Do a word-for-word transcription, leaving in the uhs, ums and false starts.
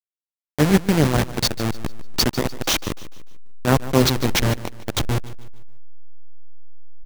Everything in life is designed to accomplish. Now closing the track.